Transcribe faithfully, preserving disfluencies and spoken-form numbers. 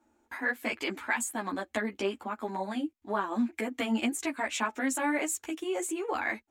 Perfect impress them on the third date guacamole? Well, good thing Instacart shoppers are as picky as you are.